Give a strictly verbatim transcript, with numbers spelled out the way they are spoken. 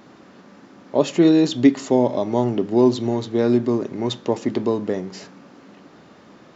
Australia's Big Four are among the world's most valuable and most profitable banks